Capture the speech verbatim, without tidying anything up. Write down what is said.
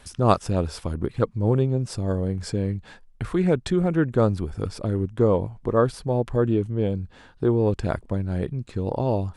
was not satisfied, but kept moaning and sorrowing, saying, "If we had two hundred guns with us, I would go, but our small party of men they will attack by night and kill all.